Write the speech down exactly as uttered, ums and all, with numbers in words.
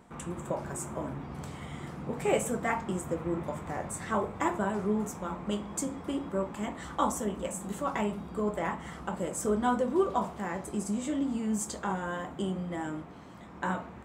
to focus on. Okay, so that is the rule of thirds. However, rules were made to be broken. Oh, sorry, yes, before I go there. Okay, so now the rule of thirds is usually used uh, in um, uh,